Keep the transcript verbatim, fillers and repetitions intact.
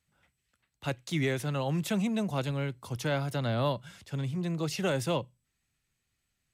받기 위해서는 엄청 힘든 과정을 거쳐야 하잖아요. 저는 힘든 거 싫어해서